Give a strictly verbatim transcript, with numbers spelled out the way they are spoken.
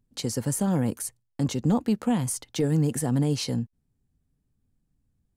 of Asarix and should not be pressed during the examination.